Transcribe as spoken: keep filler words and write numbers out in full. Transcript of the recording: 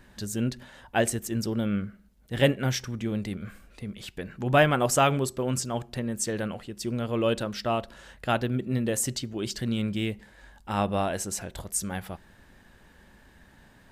sind, als jetzt in so einem Rentnerstudio, in dem, dem ich bin. Wobei man auch sagen muss, bei uns sind auch tendenziell dann auch jetzt jüngere Leute am Start, gerade mitten in der City, wo ich trainieren gehe, aber es ist halt trotzdem einfach